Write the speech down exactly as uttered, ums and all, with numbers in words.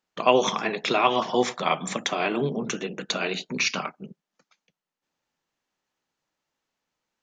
auch eine klare Aufgabenverteilung unter den beteiligten Staaten.